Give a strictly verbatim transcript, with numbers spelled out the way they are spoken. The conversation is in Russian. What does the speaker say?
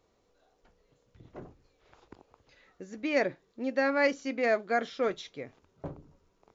сбер не давай себя в горшочке